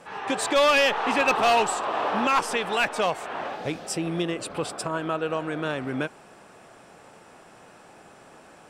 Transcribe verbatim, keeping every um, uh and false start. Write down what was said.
Could score here, he's in the post. Massive let-off. eighteen minutes plus time added on remain. Remember